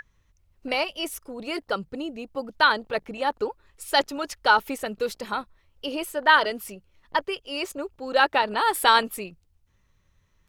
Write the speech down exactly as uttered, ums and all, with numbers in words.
ਮੈਂ ਇਸ courier company ਦੀ ਭੁਗਤਾਨ ਪ੍ਰਕਿਰਿਆ ਤੋਂ ਸੱਚਮੁੱਚ ਕਾਫ਼ੀ ਸੰਤੁਸ਼ਟ ਹਾਂ। ਇਹ ਸਧਾਰਨ ਸੀ ਅਤੇ ਇਸ ਨੂੰ ਪੂਰਾ ਕਰਨਾ ਆਸਾਨ ਸੀ।